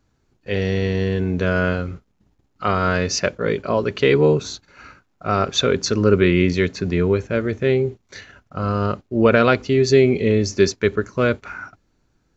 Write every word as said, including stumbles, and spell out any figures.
and uh, I separate all the cables, uh, so it's a little bit easier to deal with everything. Uh, what I like using is this paper clip.